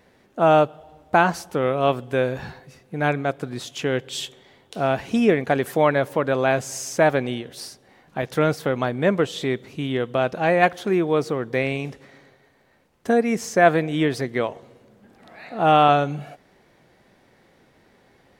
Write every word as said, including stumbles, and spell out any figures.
a pastor of the United Methodist Church uh, here in California for the last seven years. I transferred my membership here, but I actually was ordained thirty-seven years ago. Um,